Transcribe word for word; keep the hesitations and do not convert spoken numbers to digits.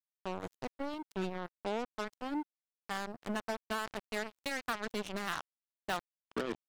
holistically to your whole person, um, and that's like not a very, very conversation to have. So, right.